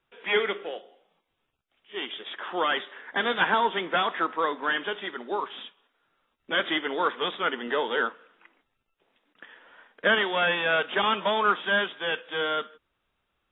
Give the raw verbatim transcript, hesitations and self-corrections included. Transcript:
Beautiful. Jesus Christ. And then the housing voucher programs, that's even worse. That's even worse. Let's not even go there. Anyway, uh, John Boner says that uh,